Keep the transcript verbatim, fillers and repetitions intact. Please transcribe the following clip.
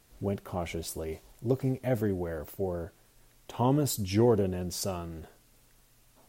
went cautiously, looking everywhere for Thomas Jordan and Son.